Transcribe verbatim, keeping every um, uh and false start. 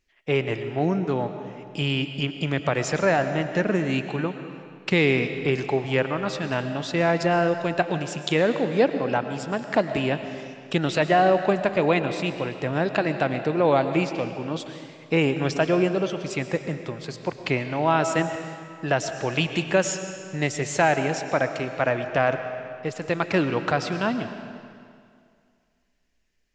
en el mundo y, y- y me parece realmente ridículo que el gobierno nacional no se haya dado cuenta, o ni siquiera el gobierno, la misma alcaldía, que no se haya dado cuenta que, bueno, sí, por el tema del calentamiento global, listo, algunos eh, no está lloviendo lo suficiente, entonces, ¿por qué no hacen las políticas necesarias para que, para evitar este tema que duró casi un año?